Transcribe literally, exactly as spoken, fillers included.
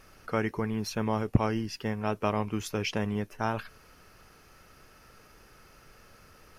کاری کنی این سه ماه پاییز که اینقدر برام دوست داشتنی تلخ